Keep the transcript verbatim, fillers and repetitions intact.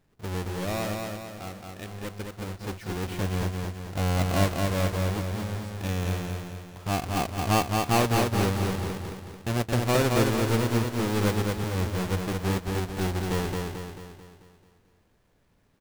where they are um, and what the current situation is uh, of our Muslims and how, how, how, how, how they're doing. And at the heart of it, we're going to go through what everything is, what they go through day to day.